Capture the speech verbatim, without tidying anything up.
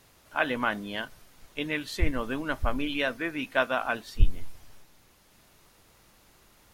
Alemania, en el seno de una familia dedicada al cine.